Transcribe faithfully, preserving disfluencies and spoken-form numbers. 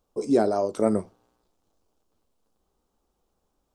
y a la otra no.